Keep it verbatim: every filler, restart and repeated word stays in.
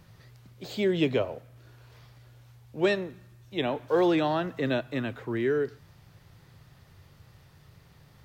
Here you go. When, you know, early on in a in a career,